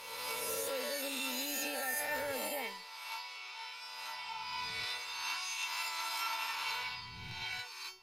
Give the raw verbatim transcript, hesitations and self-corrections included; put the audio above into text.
So it doesn't lose you guys ever again.